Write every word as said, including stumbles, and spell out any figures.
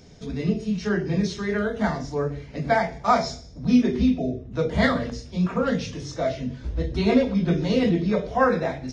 with any teacher, administrator, or counselor. In fact, us, we the people, the parents, encourage discussion. But damn it, we demand to be a part of that discussion.